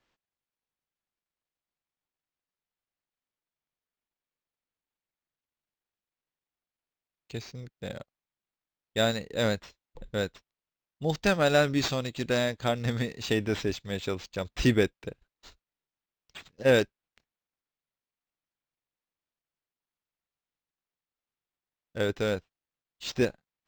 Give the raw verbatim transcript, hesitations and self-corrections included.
Kesinlikle ya. Yani evet. Evet. Muhtemelen bir sonraki reenkarnemi şeyde seçmeye çalışacağım. Tibet'te. Evet. Evet evet. İşte